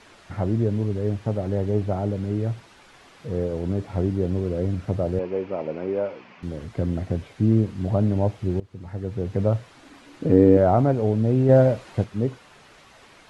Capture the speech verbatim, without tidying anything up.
حبيبي يا نور العين خد عليها جايزة عالمية. آه، أغنية حبيبي يا نور العين خد عليها جايزة عالمية. م- كان ما كانش فيه مغني مصري وصل لحاجة زي كده. آه، عمل أغنية كانت ميكس